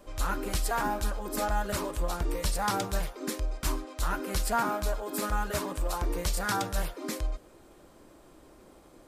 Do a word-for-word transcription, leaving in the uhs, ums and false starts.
Ake chave utara le moto ake chave. Ake chave utara le moto ake chave.